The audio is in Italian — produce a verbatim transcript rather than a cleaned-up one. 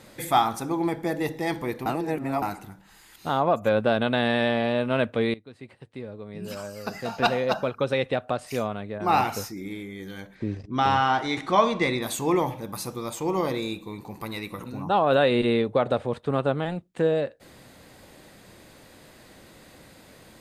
Che fa? Sapevo come perdere tempo, ho detto, ma non termina un'altra. No, vabbè, dai, non è, non è poi così cattiva come idea, è sempre qualcosa che ti appassiona, Ma chiaramente. sì, cioè. Sì, sì, sì. Ma il Covid eri da solo? È passato da solo o eri co- in compagnia di qualcuno? No, dai, guarda, fortunatamente